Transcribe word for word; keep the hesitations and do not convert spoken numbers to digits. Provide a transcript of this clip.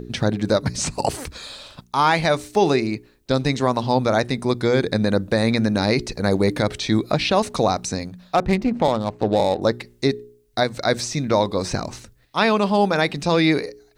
and try to do that myself. I have fully done things around the home that I think look good, and then a bang in the night, and I wake up to a shelf collapsing, a painting falling off the wall. Like it, I've I've seen it all go south. I own a home, and I can tell you,